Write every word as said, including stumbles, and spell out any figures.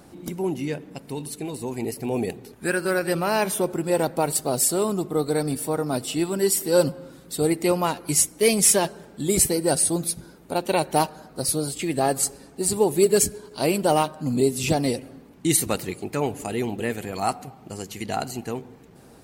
E bom dia a todos que nos ouvem neste momento. Vereador Ademar, sua primeira participação no programa informativo neste ano. O senhor tem uma extensa lista de assuntos para tratar das suas atividades desenvolvidas ainda lá no mês de janeiro. Isso, Patrick. Então, farei um breve relato das atividades. Então,